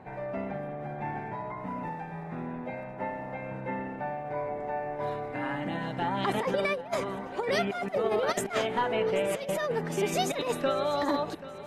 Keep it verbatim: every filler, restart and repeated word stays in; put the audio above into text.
朝日大ホルンパークになりました。吹奏楽初心者です。